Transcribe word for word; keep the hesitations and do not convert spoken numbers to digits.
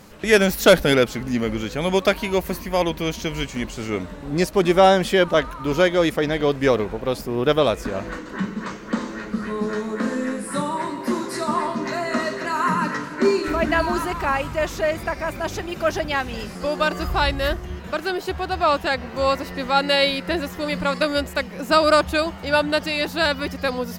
Jeden z trzech najlepszych dni mego życia, no bo takiego festiwalu to jeszcze w życiu nie przeżyłem. Nie spodziewałem się tak dużego i fajnego odbioru, po prostu rewelacja. Fajna muzyka i też jest taka z naszymi korzeniami. Był bardzo fajny. Bardzo mi się podobało to, jak było zaśpiewane i ten zespół mnie, prawdę mówiąc, tak zauroczył i mam nadzieję, że wyjdzie temu zespołowi